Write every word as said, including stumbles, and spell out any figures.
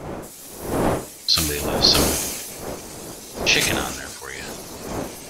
Somebody left some chicken on there for you.